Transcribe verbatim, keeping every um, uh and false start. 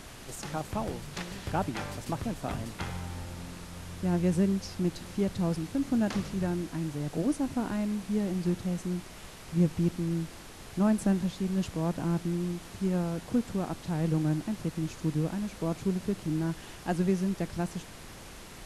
S K V. Gabi, was macht dein Verein? Ja, wir sind mit viertausendfünfhundert Mitgliedern ein sehr großer Verein hier in Südhessen. Wir bieten neunzehn verschiedene Sportarten, vier Kulturabteilungen, ein Fitnessstudio, eine Sportschule für Kinder. Also wir sind der klassisch